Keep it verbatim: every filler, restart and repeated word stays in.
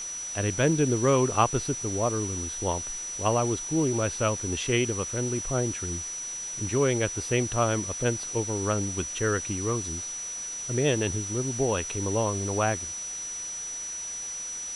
At a bend in the road opposite the water lily swamp, while I was cooling myself in the shade of a friendly pine tree, enjoying at the same time a fence overrun with Cherokee roses, a man and his little boy came along in a wagon.